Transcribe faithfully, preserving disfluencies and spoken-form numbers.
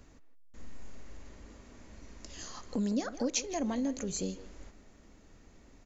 у меня очень нормально друзей